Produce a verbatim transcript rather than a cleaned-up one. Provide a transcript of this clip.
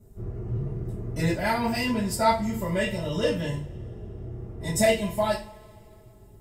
And if Al Haymon is stopping you from making a living and taking fight